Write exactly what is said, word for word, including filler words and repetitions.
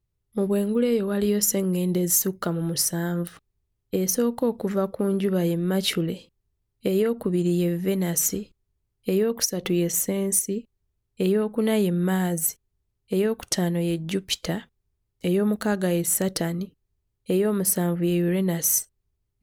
Mu bwengula eyo waliyo sseŋŋende ezisukka mu musanvu. Esooka okuva ku njuba ye Mmachule, eyookubiri ye Venasi, eyookusatu ye Ssensi, eyookuna ye Maazi, eyookutaano ye Jupiter, ey'omukaaga ye Satani, ey'omusanvu ye Uranus,